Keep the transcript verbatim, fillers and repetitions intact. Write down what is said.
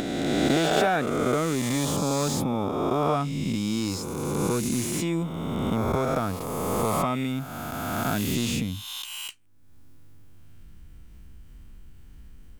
Starch don reduce small small over the years, but e still important for farming and fishing.